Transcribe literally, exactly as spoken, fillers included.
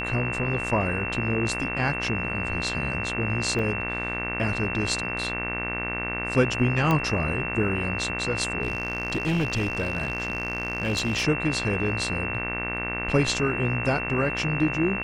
come from the fire to notice the action of his hands when he said, "at a distance." Fledgeby now tried, very unsuccessfully, to imitate that action, as he shook his head and said, "Placed her in that direction, did you?"